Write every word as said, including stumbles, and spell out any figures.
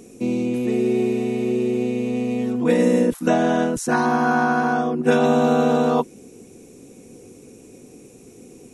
Filled with the sound of